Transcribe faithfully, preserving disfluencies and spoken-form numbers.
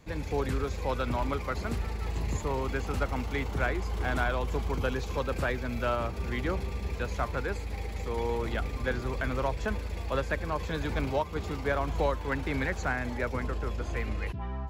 Then four euros for the normal person. So this is the complete price, and I'll also put the list for the price in the video just after this. So yeah, there is another option. Or the second option is you can walk, which will be around for twenty minutes, and we are going to do it the same way.